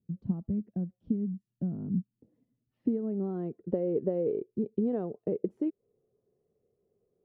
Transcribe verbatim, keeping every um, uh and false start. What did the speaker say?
topic of kids um, feeling like they, they, you know, it, it seems